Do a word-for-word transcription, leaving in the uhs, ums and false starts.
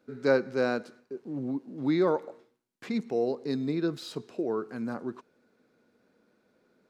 that, that we are people in need of support, and that requires